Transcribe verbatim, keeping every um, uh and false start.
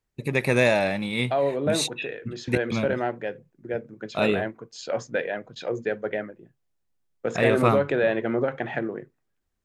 كده كده يعني ايه. اه والله ما مش كنت مش مش قد فارق مش فارق اهتمامك. معايا بجد بجد، ما كانش فارق معايا، ايوه، ما كنتش قصدي يعني ما كنتش قصدي ابقى جامد يعني. بس كان ايوه الموضوع فاهم. كده يعني، كان الموضوع كان حلو يعني.